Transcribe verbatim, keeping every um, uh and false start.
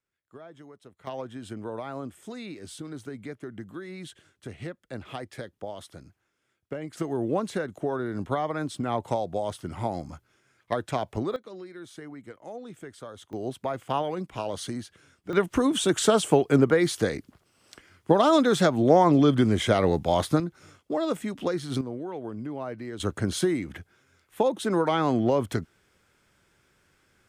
Graduates of colleges in Rhode Island flee as soon as they get their degrees to hip and high-tech Boston. Banks that were once headquartered in Providence now call Boston home. Our top political leaders say we can only fix our schools by following policies that have proved successful in the Bay State. Rhode Islanders have long lived in the shadow of Boston, one of the few places in the world where new ideas are conceived. Folks in Rhode Island love to